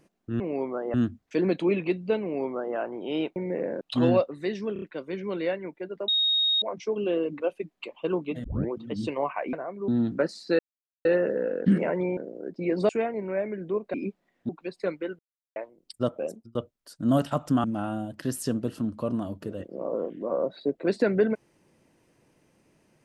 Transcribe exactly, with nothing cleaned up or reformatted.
إمم. فيلم طويل جدًا ويعني إيه هو visual كvisual يعني وكده طبعًا شغل graphic حلو جدًا وتحس إن هو حقيقي عامله إمم. بس يعني يقدر يعني إنه يعمل دور كإيه وكريستيان بيل يعني بالضبط، بالضبط، إن هو يتحط مع مع كريستيان بيل في مقارنة أو كده يعني. آه، أصل كريستيان بيل